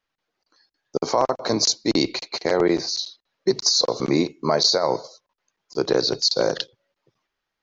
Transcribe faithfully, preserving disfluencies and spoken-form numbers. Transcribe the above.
The far can speak, carries bits of me, myself, the desert said.